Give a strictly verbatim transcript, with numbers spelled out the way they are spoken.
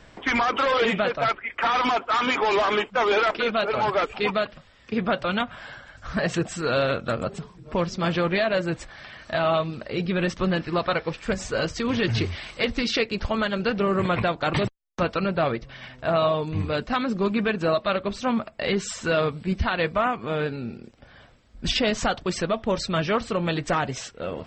კი მადროვე ისეთად კი ქარმა წამიღო ლამის და ვერაფერს კი ბატონო კი ბატონო ესეც რაღაც ფორს მაჟორია რაზეც იგივე რესპონდენტი ლაპარაკობს ჩვენს სიუჟეტში ერთი შეკითხვა მანამდე დრო რომ არ დავკარგოთ ბატონო დავით თამას გოგიბერძე ლაპარაკობს რომ ეს ვითარება შეესატყვისება ფორს მაჟორს რომელიც არის